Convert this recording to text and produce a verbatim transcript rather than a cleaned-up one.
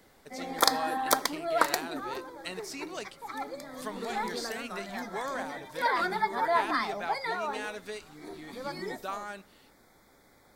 It's in your butt and you can't get out of it. And it seemed like, from what you're saying, that you were out of it and you were happy about being out of it. You, you, you moved on.